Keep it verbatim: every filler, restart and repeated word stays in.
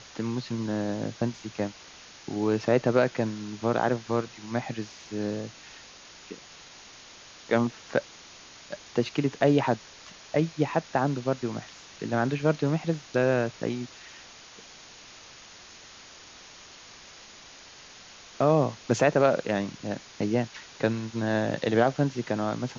موسم آه، فانتسي كام. وساعتها بقى كان فار، عارف فاردي ومحرز، آه، كان في تشكيلة أي حد. أي حد عنده فاردي ومحرز، اللي ما عندوش فاردي ومحرز ده تلاقيه. اه بس ساعتها بقى يعني، يعني ايام كان آه، اللي بيلعبوا فانتزي كانوا مثلا